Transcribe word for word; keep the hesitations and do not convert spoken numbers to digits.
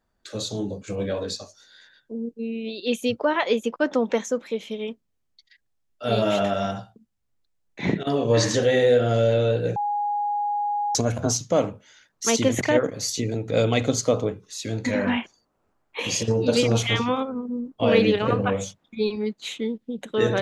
toute façon, donc je regardais ça. Oui, et c'est quoi, et c'est quoi ton perso préféré? Et je- Euh, non, bah, je dirais euh, le personnage principal, Michael Stephen Scott? Carell, Stephen, euh, Michael Scott, oui, Stephen Carell. Ouais. C'est mon Il est personnage principal. vraiment, Ouais, ouais, il il est est très vraiment drôle. particulier, il me tue, il est trop Et drôle.